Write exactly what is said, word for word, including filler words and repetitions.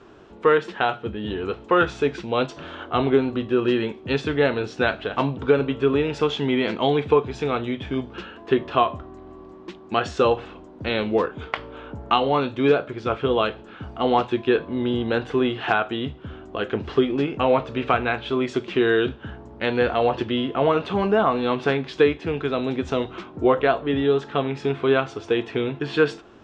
first half of the year, the first six months, I'm going to be deleting Instagram and Snapchat. I'm going to be deleting social media and only focusing on YouTube, TikTok, myself, and work. I want to do that because I feel like I want to get me mentally happy, like completely. I want to be financially secured, and then I want to be, I want to tone down, you know what I'm saying? Stay tuned because I'm going to get some workout videos coming soon for y'all, so stay tuned. It's just